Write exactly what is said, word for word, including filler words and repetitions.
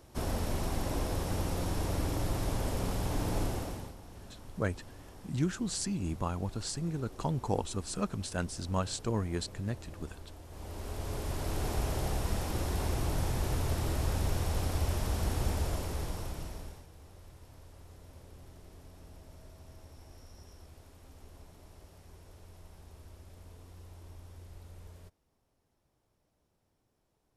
Wait, you shall see by what a singular concourse of circumstances my story is connected with it.